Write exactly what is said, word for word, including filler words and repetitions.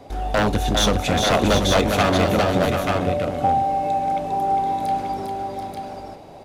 All different subjects at love light family dot com.